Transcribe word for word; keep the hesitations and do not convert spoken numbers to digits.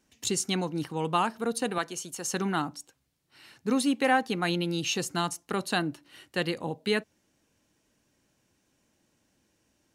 při sněmovních volbách v roce dva tisíce sedmnáct. Druzí Piráti mají nyní šestnáct procent, tedy o pět